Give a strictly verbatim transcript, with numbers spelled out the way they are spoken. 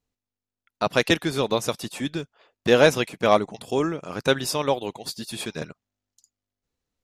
Après quelques heures d'incertitude, Pérez récupéra le contrôle, rétablissant l'ordre constitutionnel.